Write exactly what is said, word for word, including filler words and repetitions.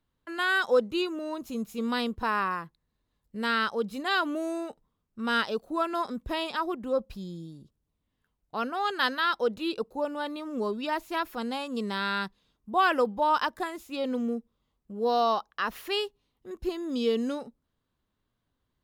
na odi mu tintiman paa, na ogyinaa mu ma ekuo no mpɛn ahodoɔ pii. Ɔno na na odi ekuo no anim wɔ wiase afanan nyinaa bɔɔlo bɔ akansie no mu wɔ afe mpem mmienu